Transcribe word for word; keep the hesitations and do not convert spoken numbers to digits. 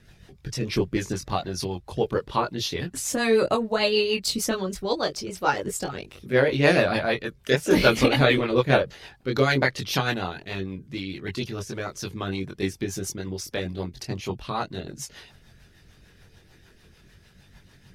potential business partners or corporate partnerships. So a way to someone's wallet is via the stomach. Very, yeah, I, I guess that's what, how you want to look at it. But going back to China and the ridiculous amounts of money that these businessmen will spend on potential partners,